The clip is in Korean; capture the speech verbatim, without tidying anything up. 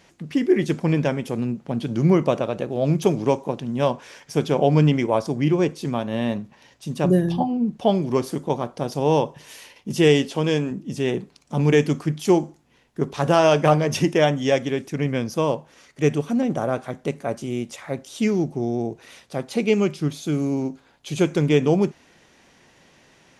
피비를 이제 보낸 다음에 저는 완전 눈물바다가 되고 엄청 울었거든요. 그래서 저 어머님이 와서 위로했지만은 진짜 네. 펑펑 울었을 것 같아서 이제 저는 이제 아무래도 그쪽 그 바다 강아지에 대한 이야기를 들으면서 그래도 하나님 나라 갈 때까지 잘 키우고 잘 책임을 줄 수 주셨던 게 너무